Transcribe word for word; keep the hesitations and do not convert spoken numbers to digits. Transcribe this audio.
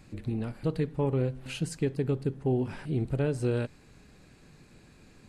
gminach. Do tej pory wszystkie tego typu imprezy